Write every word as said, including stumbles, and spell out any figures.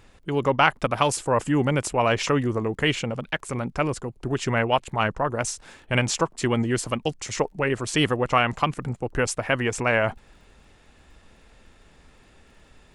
We will go back to the house for a few minutes while I show you the location of an excellent telescope to which you may watch my progress, and instruct you in the use of an ultra-short-wave receiver which I am confident will pierce the heaviest layer.